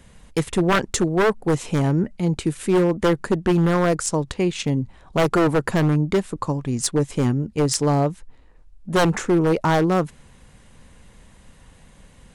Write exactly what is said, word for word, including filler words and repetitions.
if to want to work with him and to feel there could be no exaltation like overcoming difficulties with him is love, then truly I love him.